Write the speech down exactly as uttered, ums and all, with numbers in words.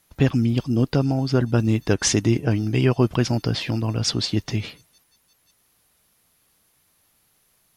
permirent notamment aux Albanais d'accéder à une meilleure représentation dans la société.